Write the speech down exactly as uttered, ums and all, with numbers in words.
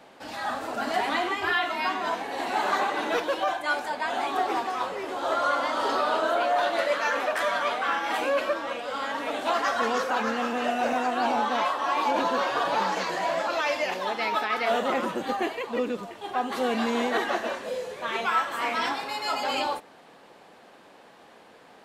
ไม่ไม่เราจะด้านไหนจะเราตัวสั่นอะไรเนี่ยโอ้แดงซ้ายแดงดูดูความเขินนี้ตายแล้วตายแล้ว